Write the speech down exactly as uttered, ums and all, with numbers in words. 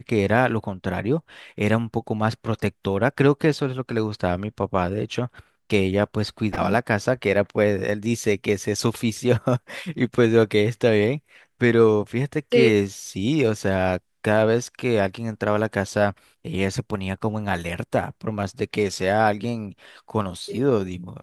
que era lo contrario, era un poco más protectora. Creo que eso es lo que le gustaba a mi papá, de hecho, que ella pues cuidaba la casa, que era pues, él dice que ese es su oficio y pues ok, está bien. Pero fíjate Sí, que sí, o sea, cada vez que alguien entraba a la casa, ella se ponía como en alerta, por más de que sea alguien conocido, digo.